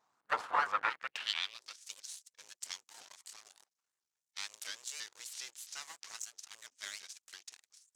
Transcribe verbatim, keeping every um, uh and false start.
before the Buddha came with the feast in the temple of Kala, and Genji received several presents under various pretexts.